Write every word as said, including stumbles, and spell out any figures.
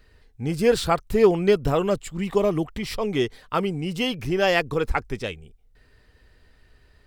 নিজের স্বার্থে অন্যের ধারণা চুরি করা লোকটির সঙ্গে আমি নিজেই ঘৃণায় একঘরে থাকতে চাইনি।